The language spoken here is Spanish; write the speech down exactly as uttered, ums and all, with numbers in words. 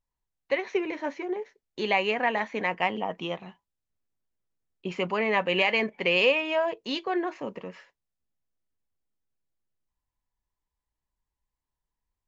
Tres civilizaciones y la guerra la hacen acá en la Tierra. Y se ponen a pelear entre ellos y con nosotros.